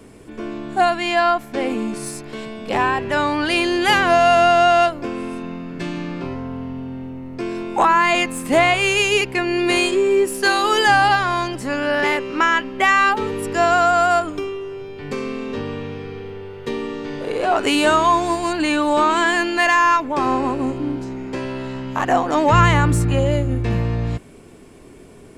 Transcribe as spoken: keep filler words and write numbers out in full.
of your face. God only knows why it's taken me so long to let my doubts go. You're the only one that I want. I don't know why I'm scared.